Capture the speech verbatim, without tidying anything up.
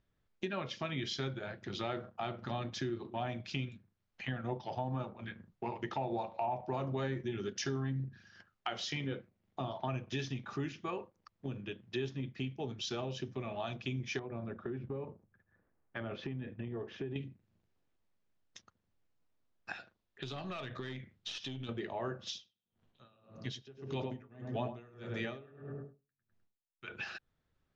You know, it's funny you said that because I've I've gone to the Lion King here in Oklahoma when it what they call what off Broadway, you know, the touring. I've seen it uh, on a Disney cruise boat when the Disney people themselves who put on Lion King showed on their cruise boat, and I've seen it in New York City. Because I'm not a great student of the arts, uh, it's difficult for me to rank one better than the other. But